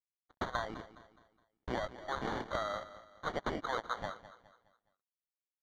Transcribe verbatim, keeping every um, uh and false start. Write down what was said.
I, yeah, uh, like a decoy for him.